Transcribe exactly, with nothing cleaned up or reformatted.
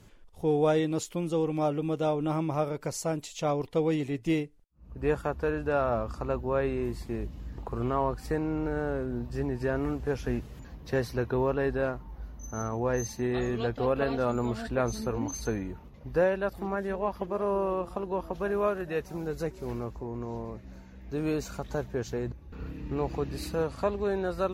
خو وایي نه ستونزه ور معلومه ده او نه هم هغه کسان چې چا ورته ویلي دي. دې خاطر د خلک وایي چې کرونا واکسین ځینې زیانونه پېښوي چې هسې لګولی ده، وایي چې لګولی ده له مشکلاتو سره مخ شوي یو. دا علت خو ما د هغو خبرو خلکو خبرې واورېدې اتیم د ځکې ونه کړو نو د ویروس خطر پېښوي نو خو د خلکو نظر